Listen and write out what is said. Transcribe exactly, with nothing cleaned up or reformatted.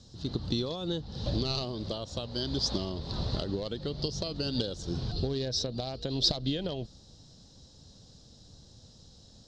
Fica pior, né? Não, não tava sabendo disso não. Agora que eu tô sabendo dessa. Foi essa data, eu não sabia não.